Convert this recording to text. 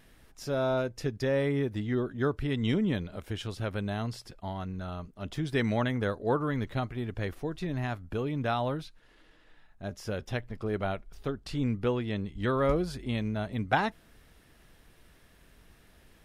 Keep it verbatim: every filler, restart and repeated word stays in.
Uh, today, the Euro- European Union officials have announced on uh, on Tuesday morning they're ordering the company to pay fourteen point five billion dollars. That's uh, technically about thirteen billion euros in uh, in back.